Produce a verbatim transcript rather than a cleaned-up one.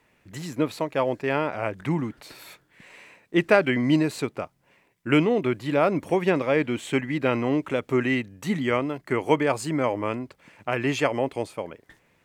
dix-neuf cent quarante et un à Duluth, État de Minnesota. Le nom de Dylan proviendrait de celui d'un oncle appelé Dillion que Robert Zimmerman a légèrement transformé.